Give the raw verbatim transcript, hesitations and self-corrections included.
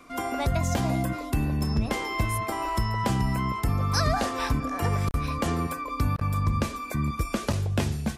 私がいないとダメなんですか？